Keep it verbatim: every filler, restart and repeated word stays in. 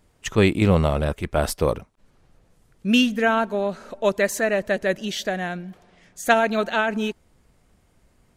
Cskói Ilona a lelkipásztor. Mi drága a te szereteted, Istenem, szárnyad árnyék